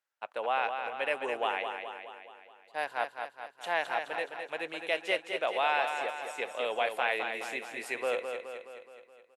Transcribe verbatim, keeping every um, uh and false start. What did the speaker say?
ครับแต่ว่ามันไม่ได้เวอร์ไวด์ใช่ครับใช่ครับไม่ได้ไม่ได้มีแกดเจ็ตที่แบบว่าเสียบเสียบเออ Wi-Fi receiver